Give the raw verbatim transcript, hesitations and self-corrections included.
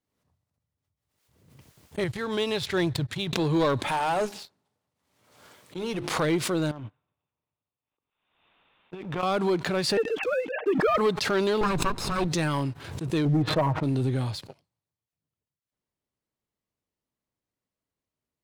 If you're ministering to people who are paths, you need to pray for them. That God would, could I say this way? That God would turn their life upside down, that they would be softened to the gospel.